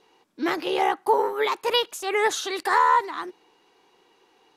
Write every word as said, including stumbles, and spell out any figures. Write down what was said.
Man kan göra coola tricks i rutschkanan.